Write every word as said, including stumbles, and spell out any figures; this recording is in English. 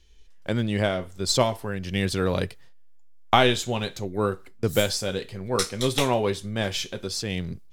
And then you have the software engineers that are like, I just want it to work the best that it can work. And those don't always mesh at the same